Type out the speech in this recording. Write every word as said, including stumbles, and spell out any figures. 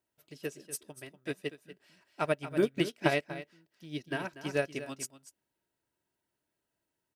Instrument befinden. Aber die Möglichkeiten, die nach dieser Demonstration